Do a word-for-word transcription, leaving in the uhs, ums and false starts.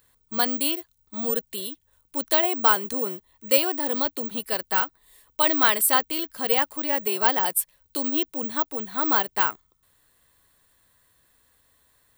मंदिर, मूर्ती, पुतळे बांधून देवधर्म तुम्ही करता, पण माणसातील खऱ्याखुऱ्या देवालाच तुम्ही पुन्हा पुन्हा मारता.